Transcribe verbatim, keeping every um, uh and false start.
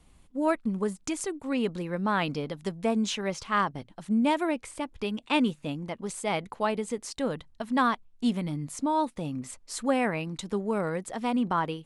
Wharton was disagreeably reminded of the Venturist habit of never accepting anything that was said quite as it stood, of not, even in small things, swearing to the words of anybody.